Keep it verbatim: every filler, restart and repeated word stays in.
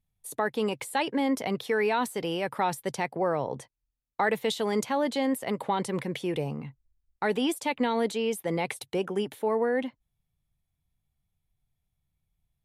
sparking excitement and curiosity across the tech world. Artificial intelligence and quantum computing. Are these technologies the next big leap forward?